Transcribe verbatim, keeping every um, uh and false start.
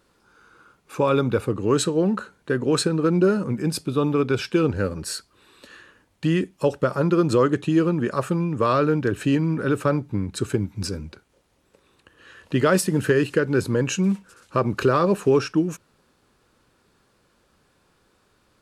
Vor allem der Vergrößerung der Großhirnrinde und insbesondere des Stirnhirns, die auch bei anderen Säugetieren wie Affen, Walen, Delfinen und Elefanten zu finden sind. Die geistigen Fähigkeiten des Menschen haben klare Vorstufen